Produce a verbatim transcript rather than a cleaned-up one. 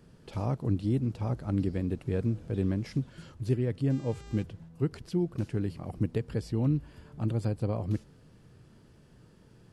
Tag und jeden Tag angewendet werden bei den Menschen. Und sie reagieren oft mit Rückzug, natürlich auch mit Depressionen, andererseits aber auch mit